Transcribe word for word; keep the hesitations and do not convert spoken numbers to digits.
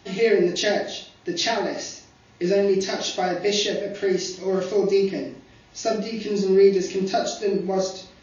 Here in the church, the chalice is only touched by a bishop, a priest, or a full deacon. Subdeacons and readers can touch them whilst